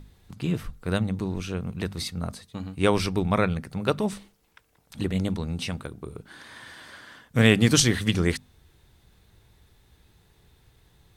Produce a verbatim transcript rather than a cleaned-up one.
в Киев, когда мне было уже ну, лет восемнадцать. Uh-huh. Я уже был морально к этому готов. Для меня не было ничем как бы... Не то, что я их видел, я их